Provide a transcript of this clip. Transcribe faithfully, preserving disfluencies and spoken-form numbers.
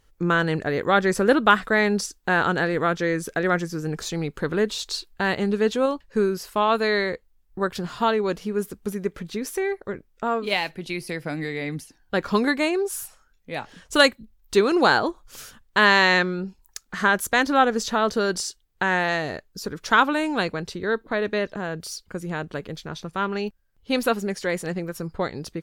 man named Elliot Rodgers. So a little background uh, on Elliot Rodgers. Elliot Rodgers was an extremely privileged uh, individual whose father worked in Hollywood. He was the, was he the producer or of yeah producer of Hunger Games, like Hunger Games. Yeah, so like doing well. Um, had spent a lot of his childhood uh sort of traveling, like went to Europe quite a bit, had because he had like international family. He himself is mixed race, and I think that's important